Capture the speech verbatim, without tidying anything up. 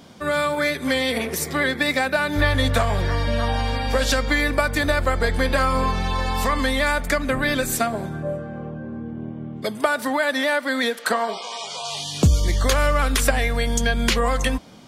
Run with me, spirit bigger than any town. Pressure build, but you never break me down. From me heart come the realest sound. But bad for where the heavyweight come. Me go around side wing and broken.